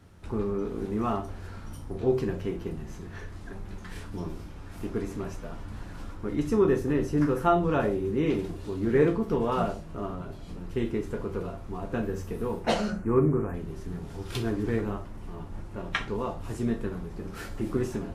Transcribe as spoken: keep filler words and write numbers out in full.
僕には大きな経験です。もうびっくりしました。一度ですね、震度さんぐらいに揺れることは経験したことがあったんですけど、よんぐらいですね、大きな揺れがあったことは初めてなんですけど、びっくりしてます。